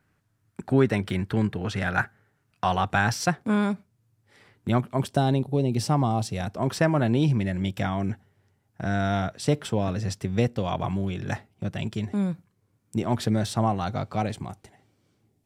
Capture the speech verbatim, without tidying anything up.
kuitenkin tuntuu siellä alapäässä, mm. niin on, onko tämä niinku kuitenkin sama asia, että onko semmoinen ihminen, mikä on ö, seksuaalisesti vetoava muille jotenkin, mm. niin onko se myös samalla aikaa karismaattinen?